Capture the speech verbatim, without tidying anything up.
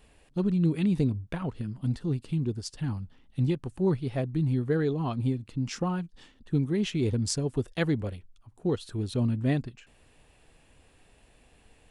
Nobody knew anything about him until he came to this town, and yet before he had been here very long he had contrived to ingratiate himself with everybody, of course to his own advantage.